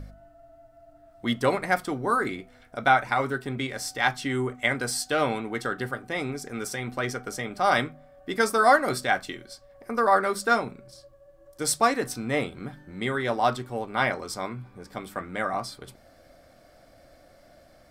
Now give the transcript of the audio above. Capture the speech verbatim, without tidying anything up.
We don't have to worry about how there can be a statue and a stone, which are different things, in the same place at the same time, because there are no statues, and there are no stones. Despite its name, Mereological Nihilism, this comes from meros, which